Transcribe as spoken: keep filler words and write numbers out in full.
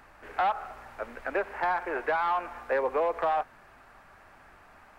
Up, and this half is down. They will go across.